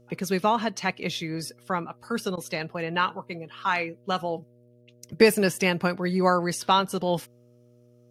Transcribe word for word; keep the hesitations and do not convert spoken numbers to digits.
because we've all had tech issues from a personal standpoint and not working at high level business standpoint where you are responsible